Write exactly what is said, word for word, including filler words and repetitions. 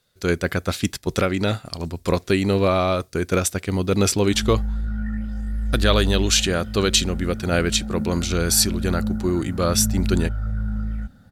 To je taká tá fit potravina, alebo proteínová, to je teraz také moderné slovíčko. A ďalej nelúštia, to väčšinou býva ten najväčší problém, že si ľudia nakupujú iba s týmto ne...